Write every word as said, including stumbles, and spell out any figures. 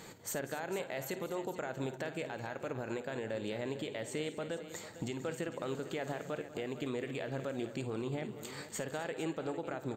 सरकार ने ऐसे पदों को प्राथमिकता के आधार पर भरने का निर्णय लिया है, यानी कि ऐसे पद जिन पर सिर्फ अंक के आधार पर यानी कि मेरिट के आधार पर नियुक्ति होनी है, सरकार इन पदों को प्राथमिकता